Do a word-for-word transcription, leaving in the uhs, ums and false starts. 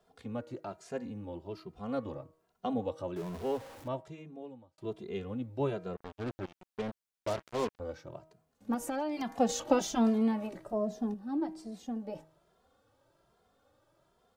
қимати аксари ин молҳо шубҳа надоранд, аммо ба қавли онҳо мавқеи молу маҳсулоти эронӣ бояд дар бозори тоҷикистон барқарор карда шавад. масалан ина қошуқошон, ина вилкаошон, ҳама чизшон беҳтар.